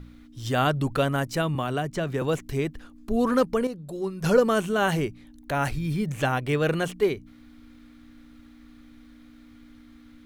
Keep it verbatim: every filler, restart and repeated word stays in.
या दुकानाच्या मालाच्या व्यवस्थेत पूर्णपणे गोंधळ माजला आहे, काहीही जागेवर नसते.